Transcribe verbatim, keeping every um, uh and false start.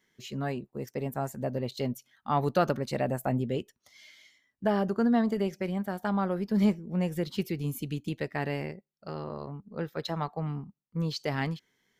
și noi, cu experiența noastră de adolescenți, am avut toată plăcerea de asta în debate. Dar aducându-mi aminte de experiența asta, m-a lovit un, un exercițiu din C B T pe care uh, îl făceam acum niște ani.